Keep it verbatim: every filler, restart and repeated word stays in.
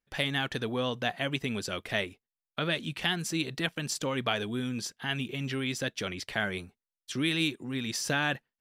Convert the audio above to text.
paying out to the world that everything was okay. However, you can see a different story by the wounds and the injuries that Johnny's carrying. It's really, really sad,